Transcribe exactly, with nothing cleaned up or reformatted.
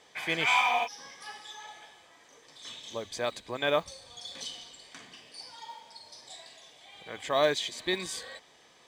finish. Lopes out to Planeta. No tries, she spins.